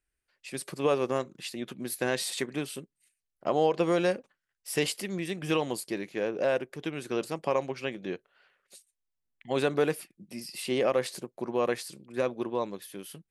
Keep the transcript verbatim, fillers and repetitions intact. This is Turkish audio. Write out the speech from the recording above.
Şimdi Spotify'dan işte YouTube müzikten her şeyi seçebiliyorsun. Ama orada böyle seçtiğin müziğin güzel olması gerekiyor. Yani eğer kötü müzik alırsan paran boşuna gidiyor. O yüzden böyle f- diz- şeyi araştırıp grubu araştırıp güzel bir grubu almak istiyorsun.